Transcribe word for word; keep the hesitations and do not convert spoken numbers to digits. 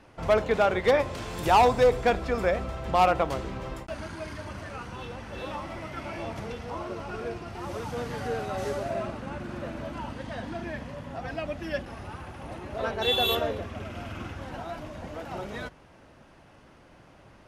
ಬಳಕೆದಾರರಿಗೆ ಯಾವುದೇ ಖರ್ಚಿಲ್ಲದೆ ಮಾರಾಟ ಮಾಡಿ.